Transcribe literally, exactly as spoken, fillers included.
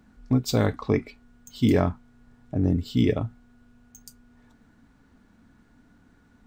let's say I click here and then here,